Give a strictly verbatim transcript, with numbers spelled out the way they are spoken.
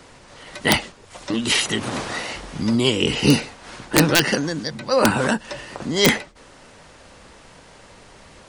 Nee, we kunnen het horen. Nee.